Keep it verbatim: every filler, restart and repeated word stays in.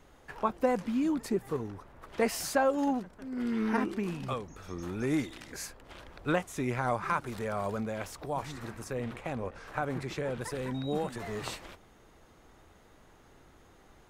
But they're beautiful. They're so happy. Oh, please. Let's see how happy they are when they're squashed into the same kennel, having to share the same water dish.